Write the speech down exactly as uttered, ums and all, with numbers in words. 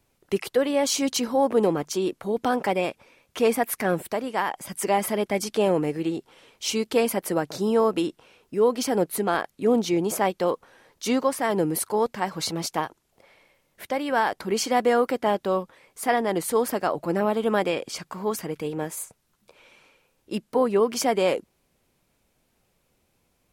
ビクトリア州地方部の町ポーパンカで警察官ふたりが殺害された事件をめぐり、州警察は金曜日、容疑者の妻よんじゅうにさいとじゅうごさいの息子を逮捕しました。ふたりは取り調べを受けた後、さらなる捜査が行われるまで釈放されています。一方、容疑者で